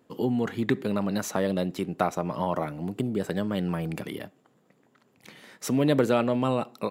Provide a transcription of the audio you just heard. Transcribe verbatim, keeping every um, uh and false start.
umur hidup yang namanya sayang dan cinta sama orang, mungkin biasanya main-main kali ya. Semuanya berjalan normal